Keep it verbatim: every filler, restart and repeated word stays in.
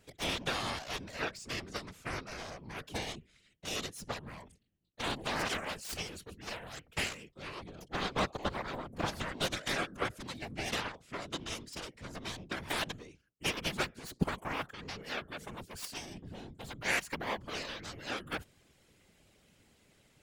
And, uh, and Eric's name is on the front uh, marquee, and it's spelled wrong. And uh, R I C is supposed to be R I K. There you go. Well, welcome, everyone. Was there another Eric Griffin that you beat out for the namesake? Because, I mean, there had to be. Yeah, but there's like this punk rocker named Eric Griffin with a C. There's a basketball player named Eric Griffin.